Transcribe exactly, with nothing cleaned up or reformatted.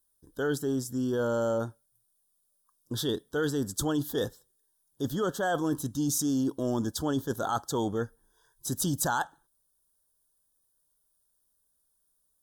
Thursday's the uh, shit. Thursday's the twenty-fifth. If you are traveling to D C on the twenty-fifth of October to T-Tot,